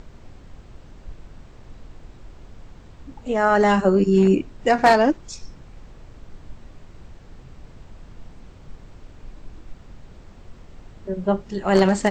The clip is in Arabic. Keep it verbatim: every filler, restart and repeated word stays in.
يا لهوي ده فعلا. بالظبط، ولا مثلا